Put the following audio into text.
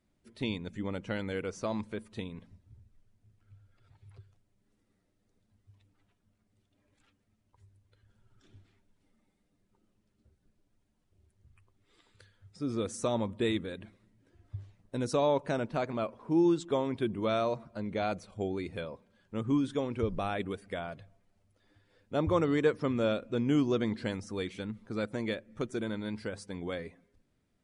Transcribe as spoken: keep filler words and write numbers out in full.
fifteen, if you want to turn there to Psalm fifteen. This is a Psalm of David, and it's all kind of talking about who's going to dwell on God's holy hill, you know, who's going to abide with God. And I'm going to read it from the, the New Living Translation because I think it puts it in an interesting way.